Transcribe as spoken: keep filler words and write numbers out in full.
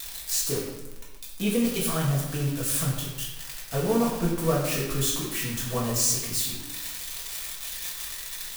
Still, even if I have been affronted, I will not begrudge a prescription to one as sick as you.